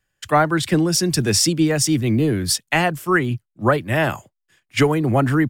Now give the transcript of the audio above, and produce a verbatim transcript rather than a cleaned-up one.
Subscribers can listen to the C B S Evening News ad-free right now. Join Wondery